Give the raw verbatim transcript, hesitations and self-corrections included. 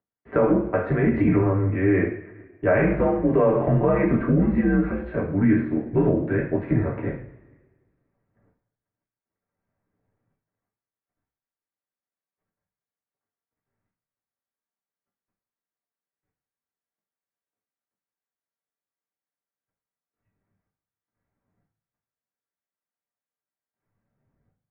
자고 아침에 일찍 일어나는 게 야행성보다 건강에도 좋은지는 사실 잘 모르겠어. 너는 어때? 어떻게 생각해?